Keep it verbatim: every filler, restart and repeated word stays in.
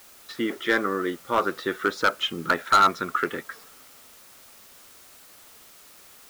received generally positive reception by fans and critics.